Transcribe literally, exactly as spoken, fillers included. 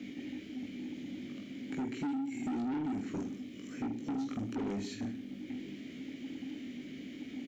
Какие иероглифы на японском поясе?